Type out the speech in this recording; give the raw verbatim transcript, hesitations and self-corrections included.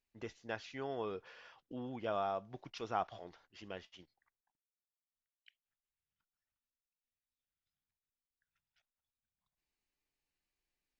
Une destination euh, où il y a beaucoup de choses à apprendre, j'imagine.